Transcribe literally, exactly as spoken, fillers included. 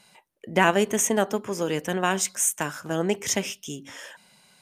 Dávejte si na to pozor, je ten váš vztah velmi křehký.